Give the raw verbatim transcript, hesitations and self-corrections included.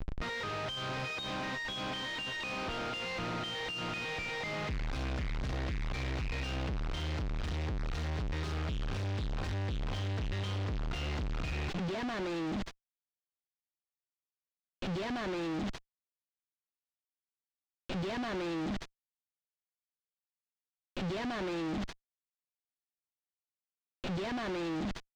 Llámame. Llámame. Llámame. Llámame. Llámame.